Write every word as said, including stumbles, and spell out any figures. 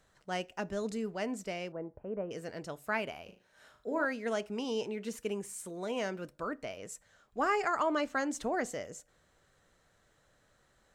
like a bill due Wednesday when payday isn't until Friday. Or you're like me and you're just getting slammed with birthdays. Why are all my friends Tauruses?